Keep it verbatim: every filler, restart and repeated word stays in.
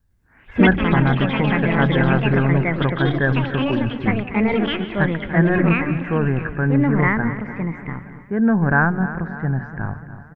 Smrt Pana bychom se tady vyjádřili pro každého sokující. Tak energický člověk plný života. Jednoho rána prostě nestal.